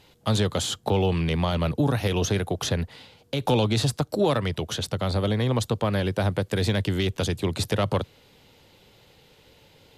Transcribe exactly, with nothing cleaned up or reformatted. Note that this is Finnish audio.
ansiokas kolumni maailman urheilusirkuksen ekologisesta kuormituksesta. Kansainvälinen ilmastopaneeli, tähän Petteri sinäkin viittasit, julkisti raportti